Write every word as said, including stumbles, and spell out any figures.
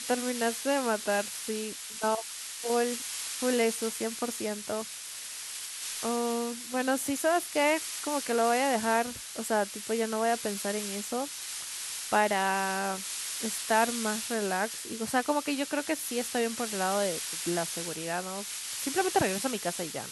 terminaste de matar, sí. No, full, full eso, cien por ciento. Oh, bueno, sí, ¿sabes qué? Como que lo voy a dejar, o sea, tipo, ya no voy a pensar en eso para estar más relax. Y, o sea, como que yo creo que sí está bien por el lado de la seguridad, ¿no? Simplemente regreso a mi casa y ya.